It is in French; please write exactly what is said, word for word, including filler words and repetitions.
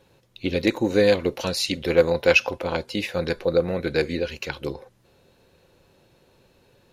Il a découvert le principe de l'avantage comparatif indépendamment de David Ricardo.